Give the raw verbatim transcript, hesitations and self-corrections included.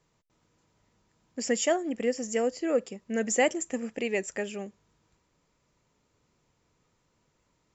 но сначала мне придется сделать уроки но обязательно с тобой привет скажу